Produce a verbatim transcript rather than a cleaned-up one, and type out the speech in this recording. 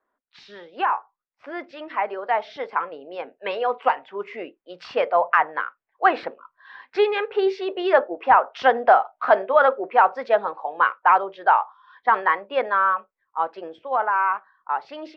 只要资金还留在市场里面，没有转出去，一切都安呐。为什么？今天 P C B 的股票真的很多的股票之前很红嘛，大家都知道，像南电啊、啊景硕啦、啊新兴